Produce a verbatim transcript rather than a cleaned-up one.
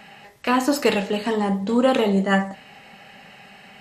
Casos que reflejan la dura realidad.